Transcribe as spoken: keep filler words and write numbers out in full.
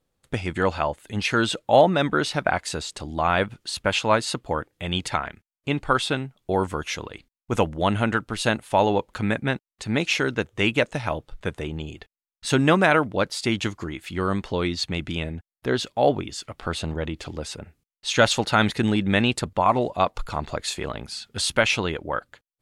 Behavioral Health ensures all members have access to live, specialized support anytime, in person or virtually, with a one hundred percent follow-up commitment to make sure that they get the help that they need. So no matter what stage of grief your employees may be in, there's always a person ready to listen. Stressful times can lead many to bottle up complex feelings, especially at work.